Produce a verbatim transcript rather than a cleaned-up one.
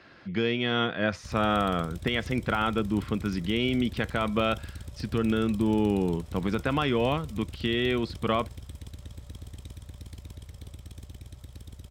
ganha essa... tem essa entrada do fantasy game que acaba se tornando talvez até maior do que os próprios